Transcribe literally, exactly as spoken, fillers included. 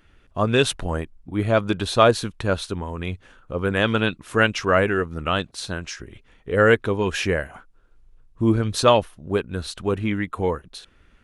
On this point, we have the decisive testimony of an eminent French writer of the ninth century, Eric of Auxerre, who himself witnessed what he records.